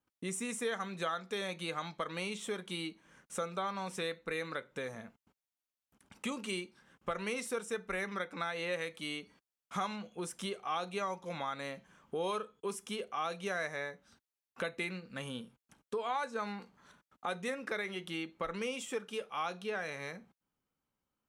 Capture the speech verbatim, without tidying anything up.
इसी से हम जानते हैं कि हम परमेश्वर की संतानों से प्रेम रखते हैं, क्योंकि परमेश्वर से प्रेम रखना यह है कि हम उसकी आज्ञाओं को माने, और उसकी आज्ञाएं हैं कठिन नहीं। तो आज हम अध्ययन करेंगे कि परमेश्वर की आज्ञाएं हैं